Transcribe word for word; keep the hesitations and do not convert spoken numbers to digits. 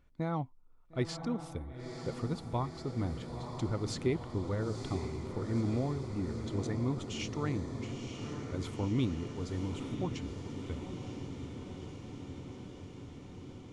Now, I still think that for this box of matches to have escaped the wear of time for immemorial years was a most strange, as for me it was a most fortunate thing.